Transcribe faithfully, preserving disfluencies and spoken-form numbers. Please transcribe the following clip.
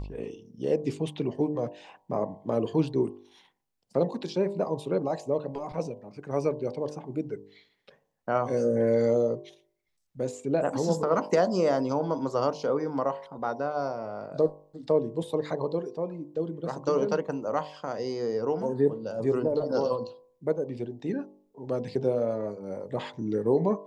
يأدي في وسط الوحوش مع مع مع الوحوش دول. فانا ما كنتش شايف لا عنصريه، بالعكس ده هو كان معاه هازارد، على فكره هازارد يعتبر صاحبه جدا. اه آه بس لا لا بس هو استغربت يعني يعني هو ما ما ظهرش قوي لما راح بعدها الدوري الايطالي. بص اقول لك حاجه، هو الدوري الايطالي دوري راح منافس الدوري جدا. الايطالي، كان راح ايه روما فير- ولا فير- لا لا فيورنتينا هو الاول؟ بدأ بفيرنتينا وبعد كده راح لروما